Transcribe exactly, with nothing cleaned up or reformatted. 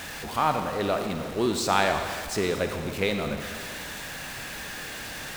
demokraterne eller en rød sejr til republikanerne.